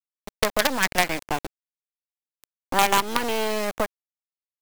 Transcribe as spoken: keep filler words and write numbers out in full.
కూడా మాట్లాడేవారు. వాళ్ళ అమ్మని